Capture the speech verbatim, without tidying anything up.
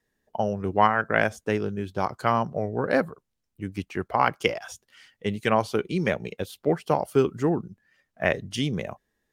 on the wiregrass daily news dot com or wherever you get your podcast. And you can also email me at sports talk philip jordan at gmail